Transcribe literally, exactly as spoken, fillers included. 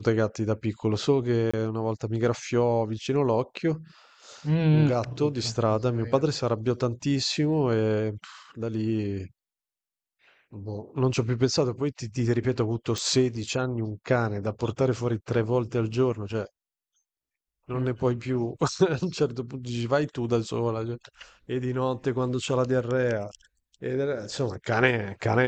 gatti da piccolo, solo che una volta mi graffiò vicino l'occhio un Mm, gatto di brutto, strada, mio padre si arrabbiò tantissimo e pff, da lì boh, non ci ho più pensato. Poi ti, ti ripeto, ho avuto sedici anni, un cane da portare fuori tre volte al giorno, cioè non ne puoi più. A un certo punto dici vai tu da sola, cioè, e di notte quando c'ho la diarrea. Ed era- insomma, il cane, il cane